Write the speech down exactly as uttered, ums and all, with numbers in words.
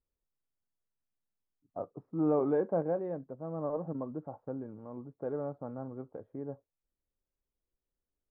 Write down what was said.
اصل لو لقيتها غالية انت فاهم، انا اروح المالديف احسن لي. المالديف تقريبا اسمع انها من غير تأشيرة.